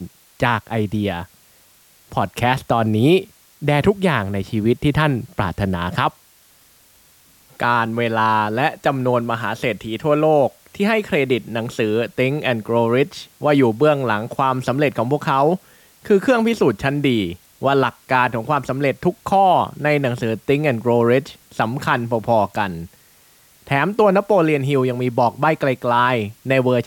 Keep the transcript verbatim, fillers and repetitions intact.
จากไอเดียพอดแคสต์ตอนนี้แด่ทุกอย่างในชีวิตที่ท่านปรารถนาครับการเวลาและจำนวนมหาเศรษฐีทั่วโลกที่ให้เครดิตหนังสือ Think and Grow Rich ว่าอยู่เบื้องหลังความสำเร็จของพวกเขาคือเครื่องพิสูจน์ชั้นดีว่าหลักการของความสำเร็จทุกข้อในหนังสือ Think and Grow Rich สำคัญพอๆกันแถมตัวนโปเลียนฮิลยังมีบอกใบ้ไกลๆในเวอร์